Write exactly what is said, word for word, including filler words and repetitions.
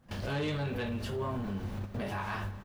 เอ้ยมันเป็นช่วงเมษา